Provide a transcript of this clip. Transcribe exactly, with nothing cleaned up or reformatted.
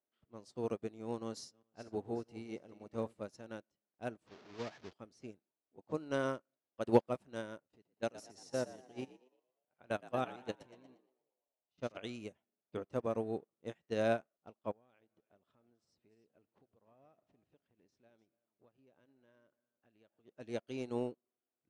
منصور بن يونس البهوتي المتوفى سنة ألف وواحد وخمسين. وكنا قد وقفنا في الدرس السابق على قاعدة شرعية تعتبر إحدى القواعد الخمس في الكبرى في الفقه الإسلامي، وهي أن اليقين